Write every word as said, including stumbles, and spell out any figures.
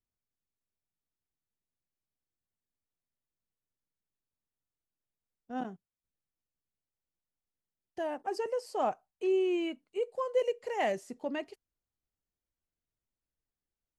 Ah, tá, mas olha só, e, e quando ele cresce, como é que.